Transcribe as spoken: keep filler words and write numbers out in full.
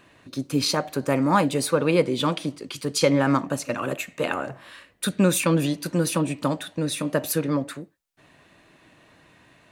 qui t'échappent totalement. Et Dieu soit loué, il y a des gens qui te, qui te tiennent la main, parce qu'alors là, tu perds euh, toute notion de vie, toute notion du temps, toute notion d'absolument tout.